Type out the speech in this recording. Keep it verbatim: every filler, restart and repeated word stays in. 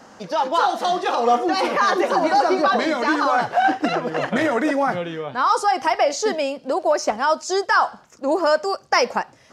你知道不？照抄就好了，对啊，这个我都已经帮你讲好了，没有例外，没有例外。然后，所以台北市民如果想要知道如何贷款，